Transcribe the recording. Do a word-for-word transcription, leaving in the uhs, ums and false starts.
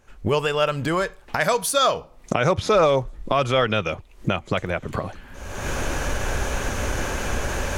Will they let him do it? I hope so. I hope so. Odds are no, though. No, it's not going to happen, probably.